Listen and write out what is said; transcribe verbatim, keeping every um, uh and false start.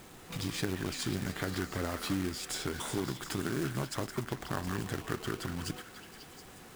Dzisiaj właściwie na każdej parafii jest chór, który no, całkiem poprawnie interpretuje tę muzykę.